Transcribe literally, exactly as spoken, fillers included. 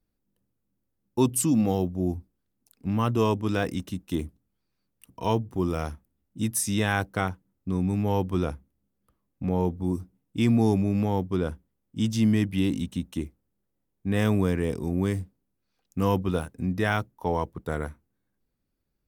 otu maọbụ mmadụ ọbụla ikike ọbụla itinye aka n'omume ọbụla maọbụ ime omume ọbụla iji mebie ikike na nnwere onwe n'ọbụla ndị a kọwapụtara